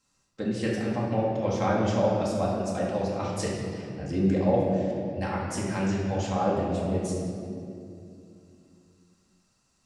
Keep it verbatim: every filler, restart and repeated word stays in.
Wenn ich jetzt einfach mal pauschal mal schaue, was war denn zweitausendachtzehn? Da sehen wir auch, 'ne Aktie kann sich pauschal, wenn ich mir jetzt